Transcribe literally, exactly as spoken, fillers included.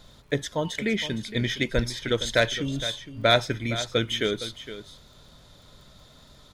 Its constellations initially consisted of statues, bas-relief sculptures.